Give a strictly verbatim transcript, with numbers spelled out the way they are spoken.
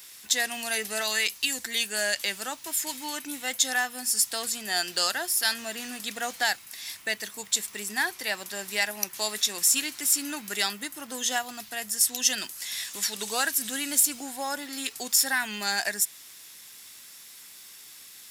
Черно море и Барое и от Лига Европа футболът ни вече равен с този на Андора, Сан Марино и Гибралтар. Петър Хупчев призна, трябва да вярваме повече в силите си, но Брьонби продължава напред заслужено. В Лудогорец дори не си говорили от срам.